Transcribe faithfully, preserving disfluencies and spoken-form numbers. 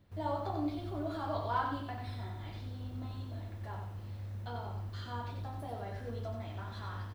แล้วตรงที่คุณลูกค้าบอกว่ามีปัญหาที่ไม่เหมือนกับภาพที่ตั้งใจไว้คือมีตรงไหนบ้างคะ